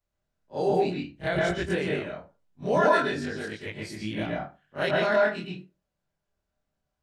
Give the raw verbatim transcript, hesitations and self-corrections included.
Ovi, couch potato. More than deserves to kick his feet up. Right, Clarky?